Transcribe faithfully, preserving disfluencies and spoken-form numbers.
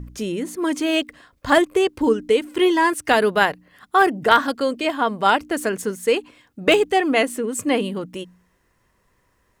چیز مجھے ایک پھلتے پھولتے فری لانس کاروبار اور گاہکوں کے ہموار تسلسل سے بہتر محسوس نہیں ہوتی۔